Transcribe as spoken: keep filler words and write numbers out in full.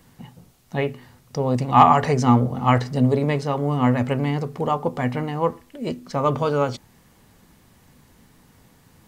Right. तो I think आठ exam हुए, आठ जनवरी में एग्ज़ाम हुए, आठ अप्रैल में है, तो पूरा आपको पैटर्न है और एक ज़्यादा बहुत ज़्यादा